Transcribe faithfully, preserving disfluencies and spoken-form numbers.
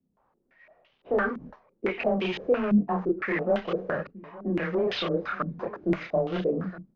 It can be seen as a prerequisite in the resource for successful living.